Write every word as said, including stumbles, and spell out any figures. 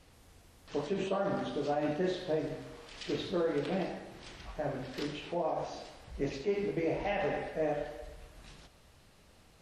Well, two sermons, because I anticipate this very event, having preached twice. It's getting to be a habit at